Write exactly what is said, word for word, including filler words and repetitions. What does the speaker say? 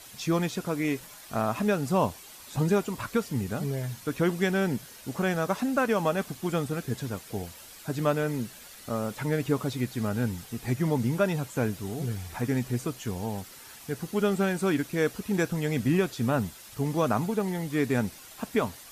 지원을 시작하기 아, 하면서 전세가 좀 바뀌었습니다. 네. 결국에는 우크라이나가 한 달여 만에 북부 전선을 되찾았고, 하지만은 어, 작년에 기억하시겠지만은 대규모 민간인 학살도 네. 발견이 됐었죠. 북부 전선에서 이렇게 푸틴 대통령이 밀렸지만 동부와 남부 점령지에 대한 합병,